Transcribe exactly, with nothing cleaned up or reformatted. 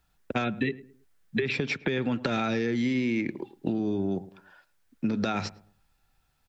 Tá, de- deixa eu te perguntar, aí o, no, da,